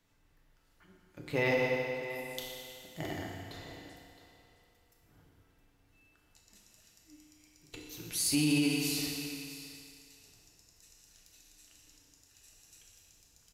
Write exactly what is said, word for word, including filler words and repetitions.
Okay, and get some seeds.